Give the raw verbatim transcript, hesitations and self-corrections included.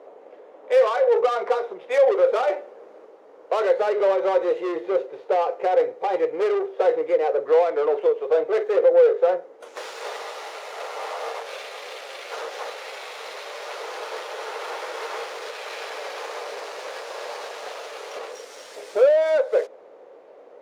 Anyway, we'll go and cut some steel with us, eh? Like I say, guys, I just use this to start cutting painted metal, saves me getting out the grinder and all sorts of things. Let's see if it works, eh? Perfect.